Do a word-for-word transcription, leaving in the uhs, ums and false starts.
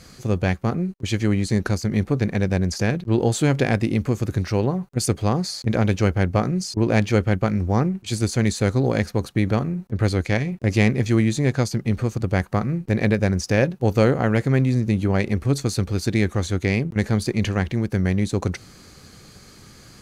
for the back button, which if you were using a custom input, then edit that instead. We'll also have to add the input for the controller. Press the plus, and under joypad buttons, we'll add joypad button one, which is the Sony Circle or Xbox B button, and press OK. Again, if you were using a custom input for the back button, then edit that instead. Although I recommend using the U I inputs for simplicity across your game when it comes to interacting with the menus or controls.